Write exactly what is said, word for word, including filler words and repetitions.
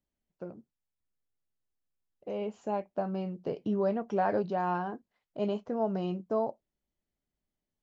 Exactamente. Y bueno, claro, ya en este momento